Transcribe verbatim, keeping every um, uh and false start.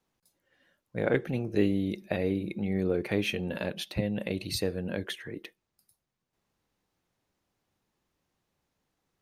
We are opening the a new location at ten eighty-seven Oak Street.